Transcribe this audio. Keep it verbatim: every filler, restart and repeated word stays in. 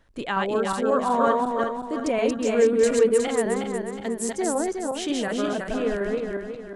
The hours were on, the day drew to its end, and still she never appeared.